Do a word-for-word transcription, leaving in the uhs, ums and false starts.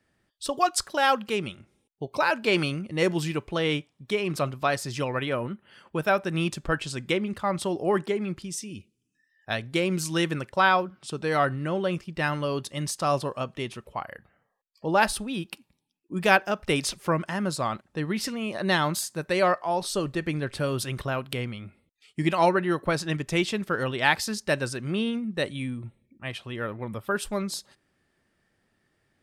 So what's cloud gaming? Well, cloud gaming enables you to play games on devices you already own without the need to purchase a gaming console or gaming P C. Uh, games live in the cloud, so there are no lengthy downloads, installs, or updates required. Well, last week, we got updates from Amazon. They recently announced that they are also dipping their toes in cloud gaming. You can already request an invitation for early access. That doesn't mean that you actually are one of the first ones.